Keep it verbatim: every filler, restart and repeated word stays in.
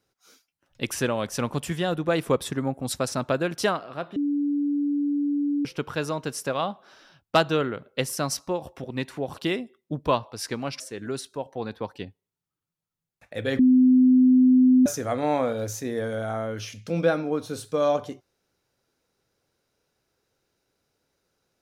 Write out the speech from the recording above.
Excellent, excellent. Quand tu viens à Dubaï, il faut absolument qu'on se fasse un paddle. Tiens, rapidement, je te présente, et cetera. Paddle, est-ce un sport pour networker ou pas? Parce que moi, c'est le sport pour networker. Eh ben, c'est vraiment, euh, c'est, euh, je suis tombé amoureux de ce sport qui est